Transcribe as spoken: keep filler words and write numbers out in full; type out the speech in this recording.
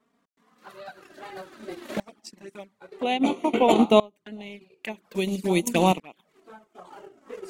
Ble mae pobl yn dod yn eu gadwyn fwyd fel arfer?